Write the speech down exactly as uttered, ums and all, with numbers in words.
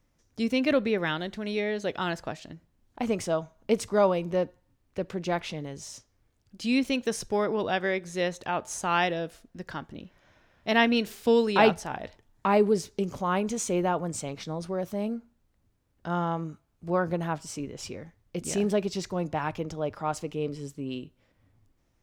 Do you think it'll be around in twenty years? Like, honest question. I think so. It's growing. The the projection is. Do you think the sport will ever exist outside of the company? And I mean fully outside. I, I was inclined to say that when sanctionals were a thing. Um, we're going to have to see this year. It yeah. seems like it's just going back into like CrossFit Games is the